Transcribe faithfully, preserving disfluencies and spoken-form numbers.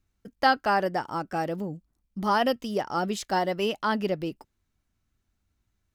ವೃತ್ತಾಕಾರದ ಆಕಾರವು ಭಾರತೀಯ ಆವಿಷ್ಕಾರವೇ ಆಗಿರಬೇಕು.